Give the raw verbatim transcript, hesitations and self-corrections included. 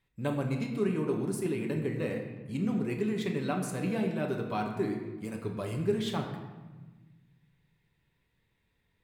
நம்ம நிதித்துறையோட ஒரு சில இடங்கள்ல இன்னும் ரெகுலேஷன் எல்லாம் சரியா இல்லாதத பார்த்து எனக்கு பயங்கர ஷாக்.